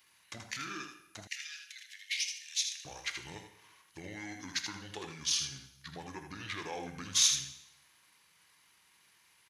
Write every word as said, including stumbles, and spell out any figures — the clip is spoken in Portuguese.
Por quê? Porque essa temática, né? Então eu, eu te perguntaria assim, de maneira bem geral e bem simples.